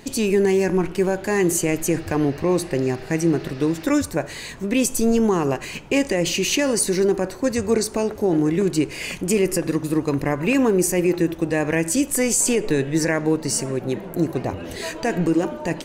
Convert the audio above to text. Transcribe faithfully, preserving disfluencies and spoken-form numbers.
Ее на ярмарке вакансий, а тех, кому просто необходимо трудоустройство, в Бресте немало. Это ощущалось уже на подходе к горисполкому. Люди делятся друг с другом проблемами, советуют, куда обратиться, и сетуют. Без работы сегодня никуда. Так было, так